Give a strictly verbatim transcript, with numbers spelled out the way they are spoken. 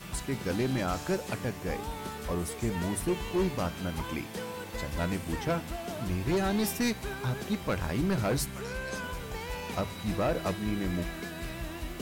उसके गले में आकर अटक गए और उसके मुंह से कोई बात न निकली। चंदा ने पूछा, मेरे आने से आपकी पढ़ाई में हर्ष? अब की बार अवनी ने मुंह